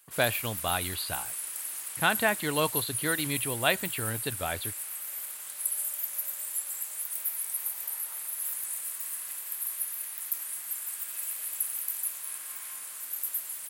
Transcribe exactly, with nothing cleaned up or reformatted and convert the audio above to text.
professional by your side. Contact your local Security Mutual Life Insurance advisor.